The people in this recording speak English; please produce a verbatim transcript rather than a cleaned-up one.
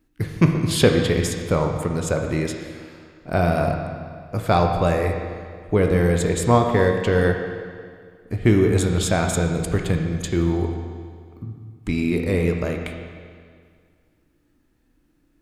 Chevy Chase film from the seventies, uh, a foul play, where there is a small character who is an assassin that's pretending to be a, like,